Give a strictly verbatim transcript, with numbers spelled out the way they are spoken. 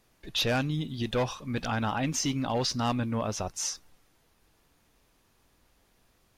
Czerny jedoch mit einer einzigen Ausnahme nur Ersatz.